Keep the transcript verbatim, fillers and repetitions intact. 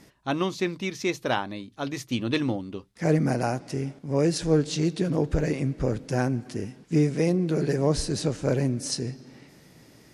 a non sentirsi estranei al destino del mondo. Cari malati, voi svolgete un'opera importante, vivendo le vostre sofferenze